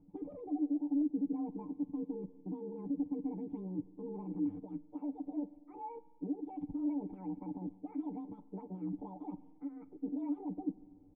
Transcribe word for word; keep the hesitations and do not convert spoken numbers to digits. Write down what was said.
So clearly they didn't at least just go with the suspension, then, you know, he took some sort of retraining, and then you let him come back. Yeah, yeah, it was just, it was utter knee-jerk pandering and cowardice by the team. Not hire Grant back right now, today. Anyway, uh, they were having a big